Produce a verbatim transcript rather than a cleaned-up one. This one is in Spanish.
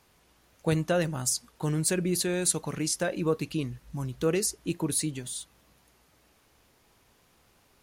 Cuenta además con un servicio de socorrista y botiquín, monitores y cursillos.